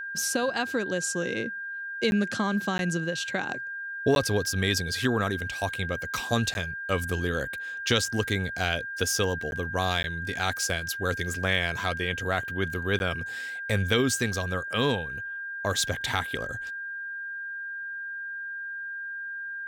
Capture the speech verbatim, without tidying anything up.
so effortlessly in the confines of this track. Well, that's what's amazing is here we're not even talking about the content of the lyric, just looking at the syllable, the rhyme, the accents, where things land, how they interact with the rhythm. And those things on their own are spectacular.